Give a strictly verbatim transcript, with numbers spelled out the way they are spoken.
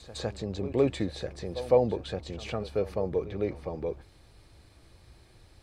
settings and Bluetooth settings, phone book settings, transfer phone book, delete phone book.